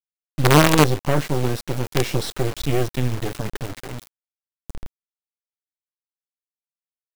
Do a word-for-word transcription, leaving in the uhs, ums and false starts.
Below is a partial list of official scripts used in different countries.